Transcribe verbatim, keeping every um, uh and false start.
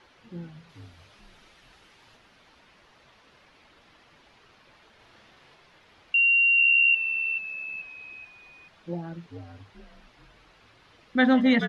うん。うん。Claro. Claro. Mas não tinhas